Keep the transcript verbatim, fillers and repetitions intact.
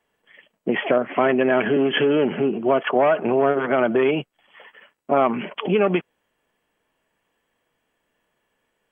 They start finding out who's who and who, what's what and where they're going to be. Um, you know,